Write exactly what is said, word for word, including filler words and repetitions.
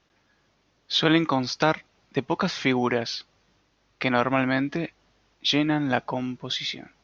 Suelen constar de pocas figuras, que normalmente llenan la composición.